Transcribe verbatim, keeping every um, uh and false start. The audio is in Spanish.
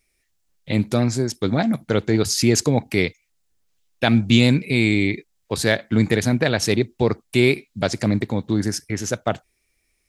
Entonces, pues bueno, pero te digo, sí es como que también, eh, o sea, lo interesante de la serie, porque básicamente, como tú dices, es esa parte